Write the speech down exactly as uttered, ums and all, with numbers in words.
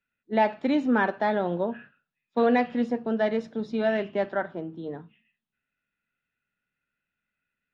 La actriz Marta Longo fue una actriz secundaria exclusiva del teatro argentino.